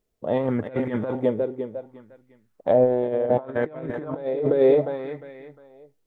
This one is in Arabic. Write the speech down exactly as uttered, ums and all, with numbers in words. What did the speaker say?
ايه مترجم. آه بعد كده ممكن بقى ايه بقى ايه